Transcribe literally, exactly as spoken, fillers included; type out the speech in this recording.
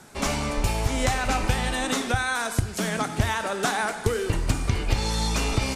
He had a vanity license and a Cadillac grill.